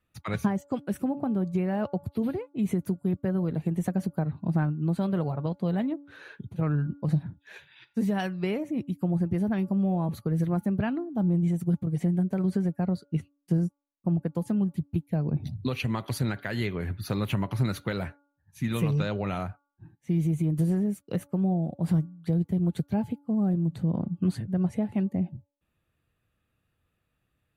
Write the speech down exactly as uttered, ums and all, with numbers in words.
Ah, es, como, es como cuando llega octubre y se tú qué pedo, güey, la gente saca su carro. O sea, no sé dónde lo guardó todo el año, pero, o sea, pues ya ves y, y como se empieza también como a oscurecer más temprano, también dices, güey, ¿por qué se ven tantas luces de carros? Y entonces como que todo se multiplica, güey. Los chamacos en la calle, güey, o sea, los chamacos en la escuela. Sí lo sí. noté de volada. Sí, sí, sí. Entonces es, es como, o sea, ya ahorita hay mucho tráfico, hay mucho, no sé, demasiada gente.